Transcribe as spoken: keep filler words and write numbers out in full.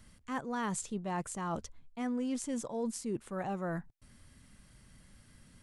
At last he backs out and leaves his old suit forever.